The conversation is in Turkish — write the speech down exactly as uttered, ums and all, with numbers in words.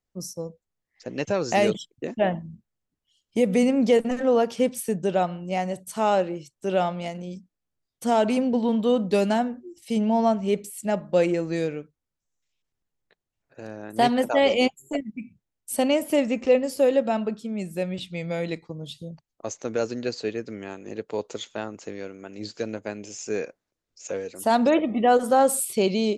musun? Sen ne tarz izliyorsun peki? Erkekten. Ya benim genel olarak hepsi dram. Yani tarih, dram yani tarihin bulunduğu dönem filmi olan hepsine bayılıyorum. Ee, ne Sen mesela tarz? en sevdik sen en sevdiklerini söyle ben bakayım izlemiş miyim öyle konuşayım. Aslında biraz önce söyledim yani. Harry Potter falan seviyorum ben. Yüzüklerin Efendisi severim. Sen böyle biraz daha seri